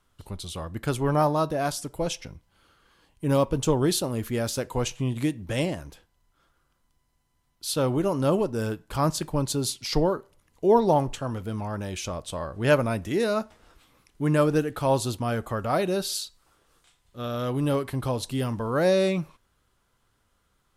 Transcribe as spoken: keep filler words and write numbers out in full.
consequences are, because we're not allowed to ask the question. You know, up until recently, if you ask that question, you get banned. So we don't know what the consequences, short or long-term, of mRNA shots are. We have an idea. We know that it causes myocarditis. Uh, we know it can cause Guillain-Barré.